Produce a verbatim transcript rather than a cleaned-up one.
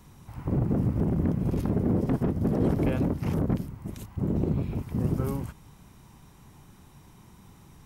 Again, remove.